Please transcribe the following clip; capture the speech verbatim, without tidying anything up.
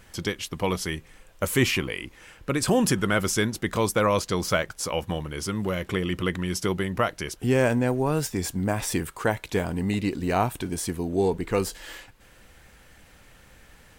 to ditch the policy officially. But it's haunted them ever since because there are still sects of Mormonism where clearly polygamy is still being practiced. Yeah, and there was this massive crackdown immediately after the Civil War because